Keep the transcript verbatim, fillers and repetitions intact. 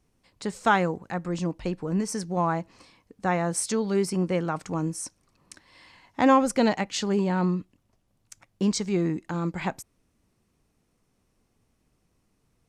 to fail Aboriginal people, and this is why they are still losing their loved ones. And I was going to actually um, interview um, perhaps